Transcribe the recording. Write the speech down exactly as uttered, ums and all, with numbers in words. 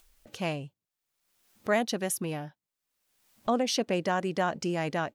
K. Branch of Isthmia. Ownership A.E.D.I.